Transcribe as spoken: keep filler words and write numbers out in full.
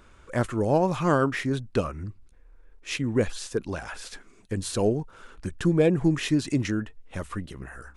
After all the harm she has done, she rests at last, and so the two men whom she has injured have forgiven her.